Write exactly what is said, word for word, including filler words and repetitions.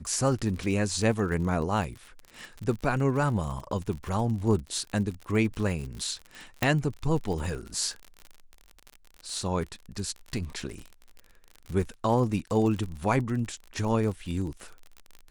exultantly as ever in my life. The panorama of the brown woods and the grey plains and the purple hills. Saw it distinctly, with all the old vibrant joy of youth.